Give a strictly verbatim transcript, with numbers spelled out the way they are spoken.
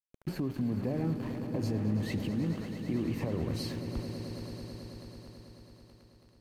ur tmudd ara azal n usikel-iw i tarwa-s.